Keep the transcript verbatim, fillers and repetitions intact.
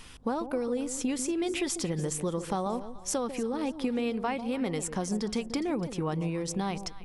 Well, girlies, you seem interested in this little fellow, so if you like, you may invite him and his cousin to take dinner with you on New Year's night.